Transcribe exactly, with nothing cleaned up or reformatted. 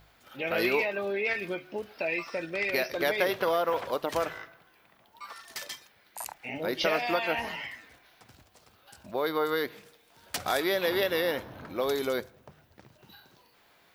Ya lo vi, ya lo vi, el hijo de puta, ahí está el medio, ahí está el medio. Quédate ahí, te voy a dar otra par. Mucha. Ahí están las placas. Voy, voy, voy. Ahí viene, viene, viene. Lo vi, lo vi.